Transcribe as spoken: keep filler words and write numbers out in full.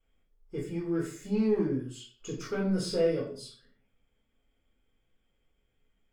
if you refuse to trim the sails